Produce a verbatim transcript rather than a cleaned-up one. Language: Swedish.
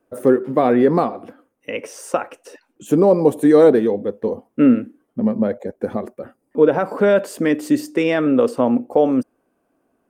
för varje mall. Exakt. Så någon måste göra det jobbet då. Mm. När man märker att det haltar. Och det här sköts med ett system då som kom